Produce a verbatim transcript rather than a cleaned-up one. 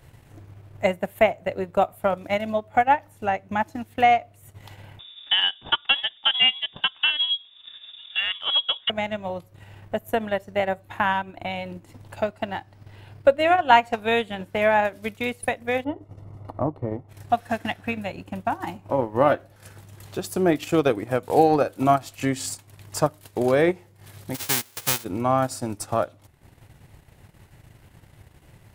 as the fat that we've got from animal products like mutton flaps. From animals are similar to that of palm and coconut. But there are lighter versions. There are reduced fat versions okay. of coconut cream that you can buy. Oh, right. Just to make sure that we have all that nice juice tucked away, make sure you close it nice and tight.